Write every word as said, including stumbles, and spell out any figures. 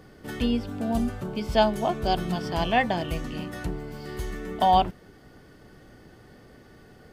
teaspoon पिसा हुआ गरम मसाला डालेंगे और